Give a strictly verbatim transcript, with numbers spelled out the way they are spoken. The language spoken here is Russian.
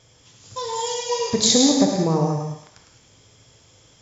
Почему так мало?